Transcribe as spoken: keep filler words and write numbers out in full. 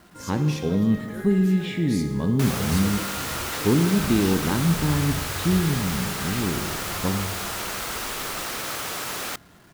残红飞絮蒙蒙，垂柳阑干尽日风。